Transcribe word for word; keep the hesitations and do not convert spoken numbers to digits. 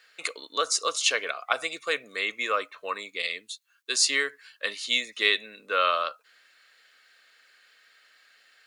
let's let's check it out. I think he played maybe like twenty games this year, and he's getting the